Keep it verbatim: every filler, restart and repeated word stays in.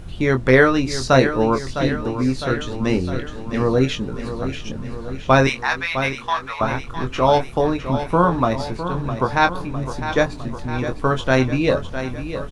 here barely cite or repeat the researches made in relation to this question by the Abbé de Condillac, which all fully confirm my system and perhaps even suggested to me the first idea.